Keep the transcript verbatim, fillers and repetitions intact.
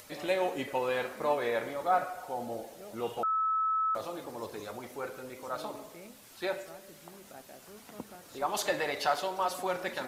empleo y poder proveer mi hogar como lo pongo en mi corazón y como lo tenía muy fuerte en mi corazón, ¿cierto? Digamos que el derechazo más fuerte que han